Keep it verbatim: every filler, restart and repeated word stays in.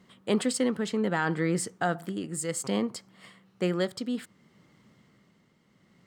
Interested in pushing the boundaries of the existent, they live to be